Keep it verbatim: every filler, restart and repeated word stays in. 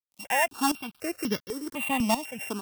All posted fifty to eighty percent less than some